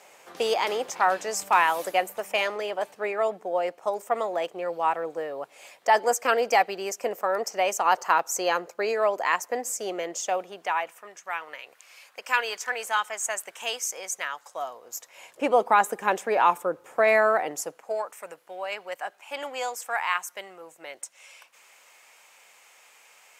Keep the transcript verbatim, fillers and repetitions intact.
Be any charges filed against the family of a three-year-old boy pulled from a lake near Waterloo. Douglas County deputies confirmed today's autopsy on three-year-old Aspen Seaman showed he died from drowning. The county attorney's office says the case is now closed. People across the country offered prayer and support for the boy with a Pinwheels for Aspen movement.